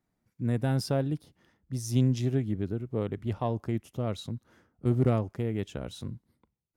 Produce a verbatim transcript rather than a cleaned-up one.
Nedensellik bir zinciri gibidir. Böyle bir halkayı tutarsın, öbür halkaya geçersin.